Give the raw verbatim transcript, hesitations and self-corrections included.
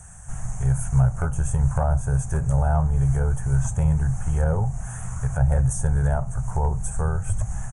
If my purchasing process didn't allow me to go to a standard P O, if I had to send it out for quotes first,